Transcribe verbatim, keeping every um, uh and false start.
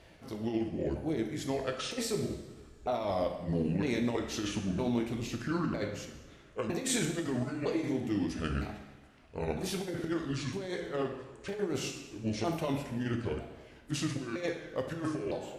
The World Wide Web is not accessible, uh, normally, and not accessible normally to the security agency. And this is where the real evildoers hang out. Uh, this is where, this is where uh, terrorists will sometimes communicate. This is where uh, pedophiles